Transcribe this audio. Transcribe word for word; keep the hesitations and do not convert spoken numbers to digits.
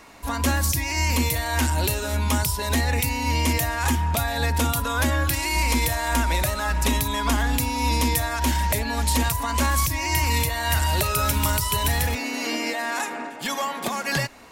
Fantasía, le doy más energía, baile todo el día, mi nena tiene manía, y mucha fantasía, le doy más energía. You gon' party,